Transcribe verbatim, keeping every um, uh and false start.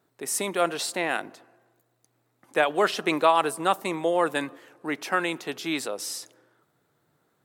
They seem to understand that worshiping God is nothing more than returning to Jesus.